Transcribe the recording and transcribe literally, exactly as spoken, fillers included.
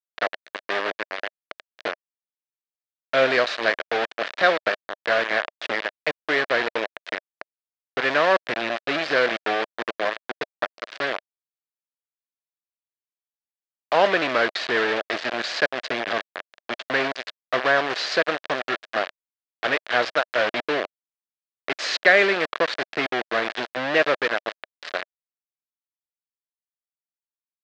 Early oscillator boards were hell bent on going out of tune at every available opportunity, but in our opinion, these early boards were the ones with the better film. Our Minimoog serial is in the seventeen hundred, which means it's around the seven hundredth note, and it has that early board. Its scaling across the keyboard range has never been able to say.